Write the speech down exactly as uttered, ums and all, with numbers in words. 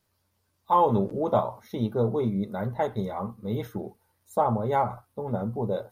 奥努乌岛是一个位于南太平洋美属萨摩亚东南部的